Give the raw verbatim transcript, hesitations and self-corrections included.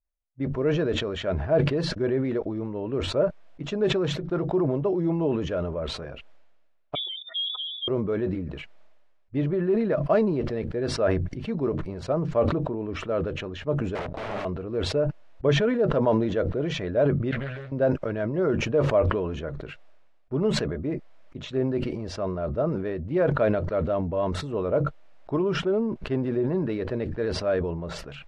Bir projede çalışan herkes göreviyle uyumlu olursa, içinde çalıştıkları kurumun da uyumlu olacağını varsayar. Durum böyle değildir. Birbirleriyle aynı yeteneklere sahip iki grup insan farklı kuruluşlarda çalışmak üzere konumlandırılırsa, başarıyla tamamlayacakları şeyler birbirlerinden önemli ölçüde farklı olacaktır. Bunun sebebi, içlerindeki insanlardan ve diğer kaynaklardan bağımsız olarak kuruluşların kendilerinin de yeteneklere sahip olmasıdır.